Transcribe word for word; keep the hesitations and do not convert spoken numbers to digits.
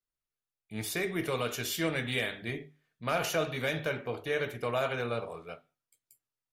In seguito alla cessione di Andy, Marshall diventa il portiere titolare della rosa.